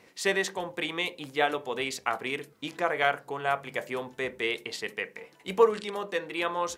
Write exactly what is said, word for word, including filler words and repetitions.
se descomprime y ya lo podéis abrir y cargar con la aplicación P P S P P. Y por último tendríamos